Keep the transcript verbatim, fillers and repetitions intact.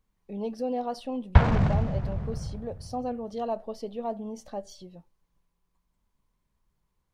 Une exonération du biométhane est donc possible sans alourdir la procédure administrative.